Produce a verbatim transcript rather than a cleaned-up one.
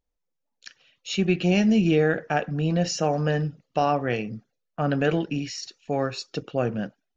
She began the year at Mina Salman, Bahrain, on a Middle East force deployment.